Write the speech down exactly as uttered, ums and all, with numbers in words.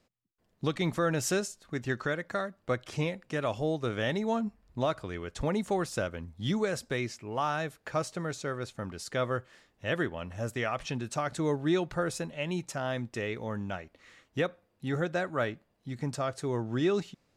Looking for an assist with your credit card, but can't get a hold of anyone? Luckily, with twenty-four seven U S-based live customer service from Discover, everyone has the option to talk to a real person anytime, day or night. Yep, you heard that right. You can talk to a real